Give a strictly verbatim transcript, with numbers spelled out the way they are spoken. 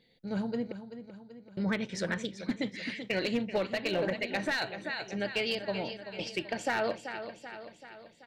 No es un beneficio, mujeres que son así, son así, que no les importa que el hombre esté casado, sino que diga como, estoy casado,